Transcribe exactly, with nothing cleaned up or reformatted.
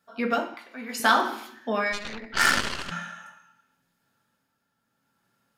your book or yourself or